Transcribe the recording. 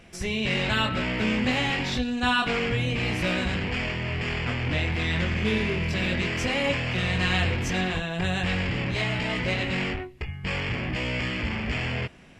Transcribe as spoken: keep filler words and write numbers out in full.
Seeing out the dimension of a reason, I'm making a move to be taken at a turn. Yeah, yeah.